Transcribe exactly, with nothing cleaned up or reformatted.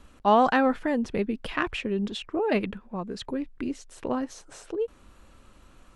All our friends may be captured and destroyed while this great beast lies asleep.